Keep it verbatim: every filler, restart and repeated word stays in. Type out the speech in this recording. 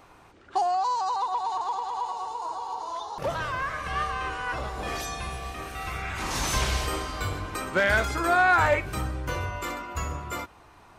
That's right!